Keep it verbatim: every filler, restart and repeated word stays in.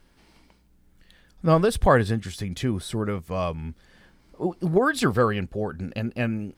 Now, this part is interesting, too, sort of, um, words are very important, and, and